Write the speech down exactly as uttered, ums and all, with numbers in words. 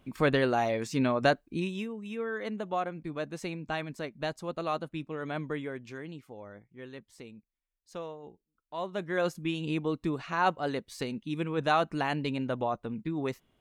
for their lives, you know, that you, you you're in the bottom too, but at the same time, it's like that's what a lot of people remember your journey for, your lip sync. So all the girls being able to have a lip sync even without landing in the bottom two with